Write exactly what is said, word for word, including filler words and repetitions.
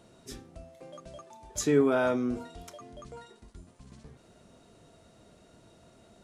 to um,